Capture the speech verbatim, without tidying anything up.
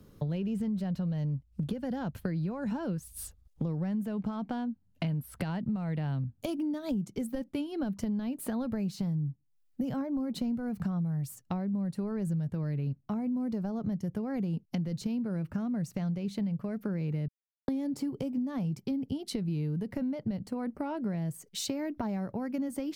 Ladies and gentlemen, give it up for your hosts, Lorenzo Papa and Scott Marta. Ignite is the theme of tonight's celebration. The Ardmore Chamber of Commerce, Ardmore Tourism Authority, Ardmore Development Authority, and the Chamber of Commerce Foundation Incorporated plan to ignite in each of you the commitment toward progress shared by our organization